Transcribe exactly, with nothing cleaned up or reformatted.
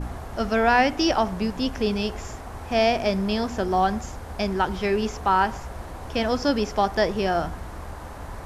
A variety of beauty clinics, hair and nail salons, and luxury spas can also be spotted here.